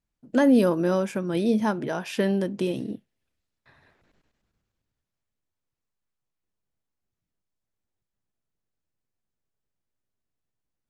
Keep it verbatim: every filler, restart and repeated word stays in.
那你有没有什么印象比较深的电影？